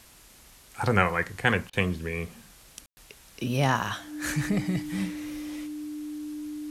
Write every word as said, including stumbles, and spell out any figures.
I don't know, like it kind of changed me. Yeah.